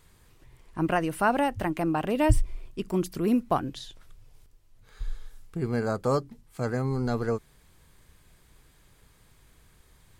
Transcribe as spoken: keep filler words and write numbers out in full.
Amb Ràdio Fabra trenquem barreres i construïm ponts. Primer de tot, farem una breu